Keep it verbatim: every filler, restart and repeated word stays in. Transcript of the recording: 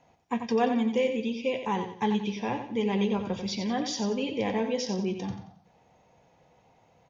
Actualmente dirige al Al-Ittihad de la liga profesional saudí de Arabia Saudita.